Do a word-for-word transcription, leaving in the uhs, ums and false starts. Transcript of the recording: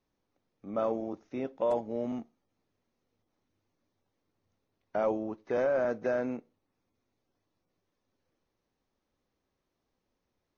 موثقهم أوتادا